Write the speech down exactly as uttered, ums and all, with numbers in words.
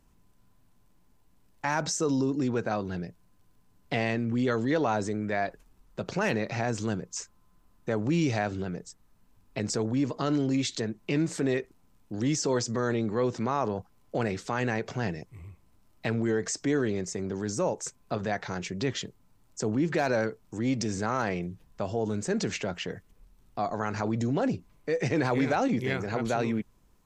absolutely without limit. And we are realizing that the planet has limits, that we have limits. And so we've unleashed an infinite resource burning growth model on a finite planet. Mm-hmm. And we're experiencing the results of that contradiction. So we've got to redesign the whole incentive structure uh, around how we do money and how yeah, we value things yeah, and how absolutely. we value